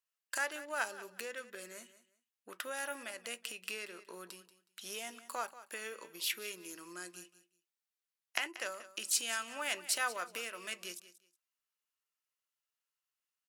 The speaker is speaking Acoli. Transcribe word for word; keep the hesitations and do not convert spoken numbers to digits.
Kadi walo gedo bene otwero medde ki gedo odi pien kot pe obicwe i nino magi. Ento i ceng ang'wen ca wabiro me dyeci